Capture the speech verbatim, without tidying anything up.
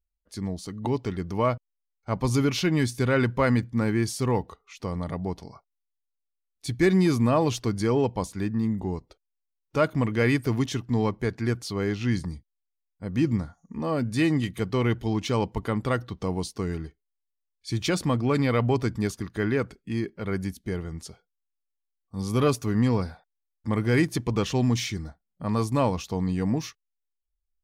Тянулся год или два, а по завершению стирали память на весь срок, что она работала. Теперь не знала, что делала последний год. Так Маргарита вычеркнула пять лет своей жизни. Обидно, но деньги, которые получала по контракту, того стоили. Сейчас могла не работать несколько лет и родить первенца. «Здравствуй, милая». К Маргарите подошел мужчина. Она знала, что он ее муж.